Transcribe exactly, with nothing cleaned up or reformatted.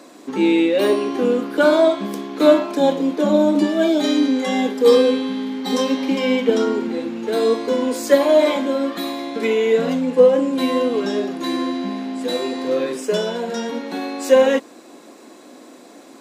thì anh cứ khóc, khóc thật to mỗi anh nhà tôi. Mỗi khi đau niềm đau cũng sẽ đôi, vì anh vẫn yêu em nhiều. Dòng thời gian sẽ